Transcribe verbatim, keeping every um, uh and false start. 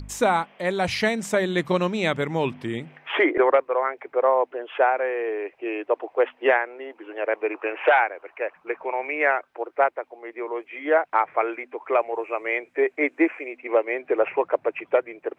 È la scienza e l'economia per molti? Sì, dovrebbero anche però pensare che dopo questi anni bisognerebbe ripensare, perché l'economia portata come ideologia ha fallito clamorosamente e definitivamente la sua capacità di interpretare